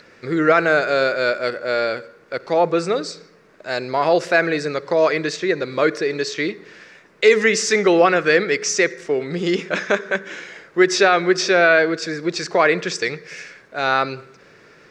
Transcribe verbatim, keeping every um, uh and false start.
who run a, a, a, a car business, and my whole family is in the car industry and the motor industry. Every single one of them, except for me, which um, which uh, which is which is quite interesting. Um,